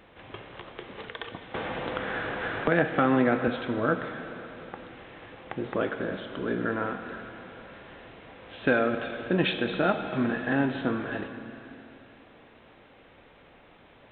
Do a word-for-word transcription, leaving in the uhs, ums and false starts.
The way I finally got this to work is like this, believe it or not. So to finish this up, I'm going to add some